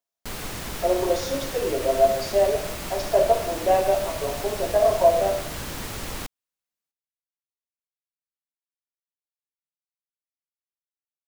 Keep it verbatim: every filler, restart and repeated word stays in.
L'elaboració exterior del gratacel ha estat apuntada amb la fons de terracota